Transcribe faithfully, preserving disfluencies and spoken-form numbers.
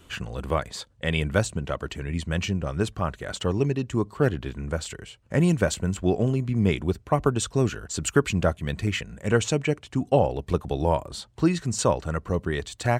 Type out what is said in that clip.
advice. Any investment opportunities mentioned on this podcast are limited to accredited investors. Any investments will only be made with proper disclosure, subscription documentation, and are subject to all applicable laws. Please consult an appropriate tax